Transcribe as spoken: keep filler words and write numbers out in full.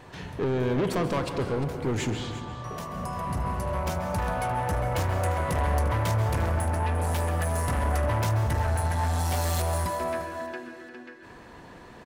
Ee, lütfen takipte kalın. Görüşürüz.